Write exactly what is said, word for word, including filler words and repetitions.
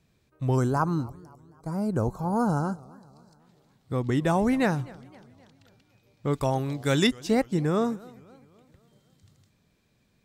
mười lăm. Cái độ khó hả? Rồi bị đói nè. Rồi còn glitch chat gì nữa.